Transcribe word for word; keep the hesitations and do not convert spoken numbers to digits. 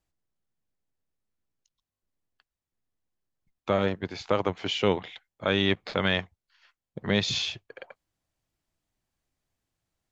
طيب بتستخدم في الشغل. طيب تمام. مش